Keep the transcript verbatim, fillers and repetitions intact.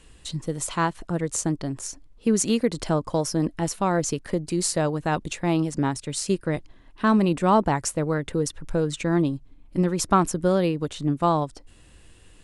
to this half-uttered sentence. He was eager to tell Coulson, as far as he could do so without betraying his master's secret, how many drawbacks there were to his proposed journey, and the responsibility which it involved.